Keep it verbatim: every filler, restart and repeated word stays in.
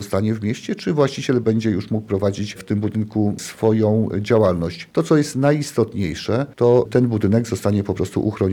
Zostanie w mieście, czy właściciel będzie już mógł prowadzić w tym budynku swoją działalność. To, co jest najistotniejsze, to ten budynek zostanie po prostu uchroniony